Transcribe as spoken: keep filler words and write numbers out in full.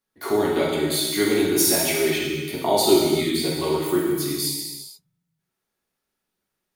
Core inductors, driven into saturation, can also be used at lower frequencies.